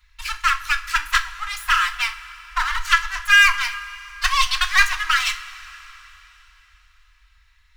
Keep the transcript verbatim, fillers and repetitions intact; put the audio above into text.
ทำตามคำสั่งของผู้โดยสารไงบอกว่าลูกค้าเป็นพระเจ้าไงแล้วถ้าอย่างนี้มาฆ่าฉันทำไมอ่ะ